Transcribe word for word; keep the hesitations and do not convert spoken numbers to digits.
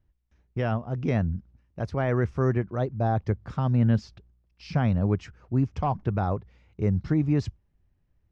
Yeah, again, that's why I referred it right back to communist China, which we've talked about in previous